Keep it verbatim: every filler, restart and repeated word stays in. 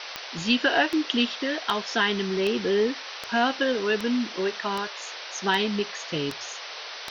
Sie veröffentlichte auf seinem Label Purple Ribbon Records zwei Mixtapes.